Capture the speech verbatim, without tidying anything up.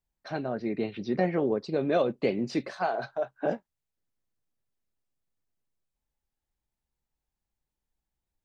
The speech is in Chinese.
看到这个电视剧，但是我这个没有点进去看。